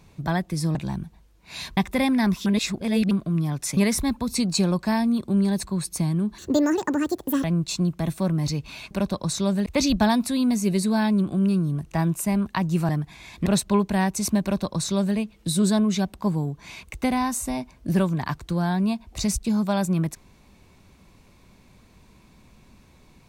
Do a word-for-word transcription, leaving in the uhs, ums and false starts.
balety s Orlem, na kterém nám chybějí elejbím umělci. Měli jsme pocit, že lokální uměleckou scénu by mohli obohatit zahraniční performeři, proto oslovili, kteří balancují mezi vizuálním uměním, tancem a divadlem. Pro spolupráci jsme proto oslovili Zuzanu Žabkovou, která se zrovna aktuálně přestěhovala z Německa.